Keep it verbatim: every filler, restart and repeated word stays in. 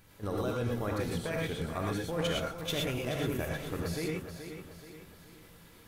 An eleven-point inspection on this Porsche, checking everything from the seat